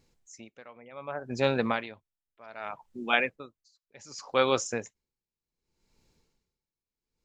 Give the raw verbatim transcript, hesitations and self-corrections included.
Sí, pero me llama más la atención el de Mario para jugar esos, esos juegos. es-